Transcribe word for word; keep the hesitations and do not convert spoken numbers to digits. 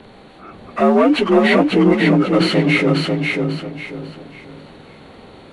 I want to go shopping in Essential.